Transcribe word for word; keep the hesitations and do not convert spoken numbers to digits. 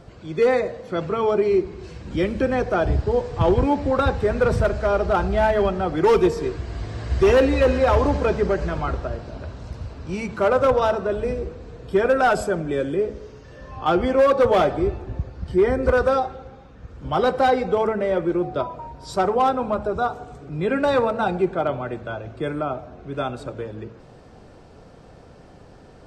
ಇದೇ ಫೆಬ್ರವರಿ ಎಂಟನೇ ತಾರೀಕು ಅವರು ಕೂಡ ಕೇಂದ್ರ ಸರ್ಕಾರದ ಅನ್ಯಾಯವನ್ನ ವಿರೋಧಿಸಿ ದೆಹಲಿಯಲ್ಲಿ ಅವರು ಪ್ರತಿಭಟನೆ ಮಾಡ್ತಾ ಇದ್ದಾರೆ. ಈ ಕಳೆದ ವಾರದಲ್ಲಿ ಕೇರಳ ಅಸೆಂಬ್ಲಿಯಲ್ಲಿ ಅವಿರೋಧವಾಗಿ ಕೇಂದ್ರದ ಮಲತಾಯಿ ಧೋರಣೆಯ ವಿರುದ್ಧ ಸರ್ವಾನುಮತದ ನಿರ್ಣಯವನ್ನು ಅಂಗೀಕಾರ ಮಾಡಿದ್ದಾರೆ ಕೇರಳ ವಿಧಾನಸಭೆಯಲ್ಲಿ.